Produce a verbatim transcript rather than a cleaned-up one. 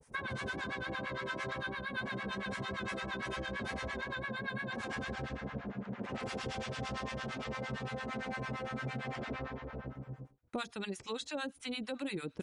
Poštovani slušalci, dobro jutro.